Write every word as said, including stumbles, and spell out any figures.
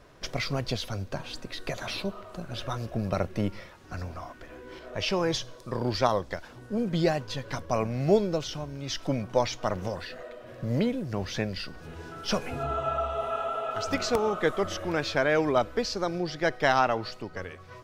Uns personatges fantàstics que de sobte es van convertir en una òpera. Això és Rusalka, un viatge cap al món dels somnis compost per Dvořák, mil nou-cents u. Som-hi! Estic segur que tots coneixereu la peça de música que ara us tocaré.